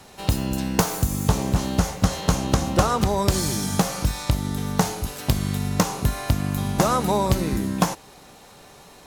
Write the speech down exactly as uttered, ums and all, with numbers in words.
Домой, домой.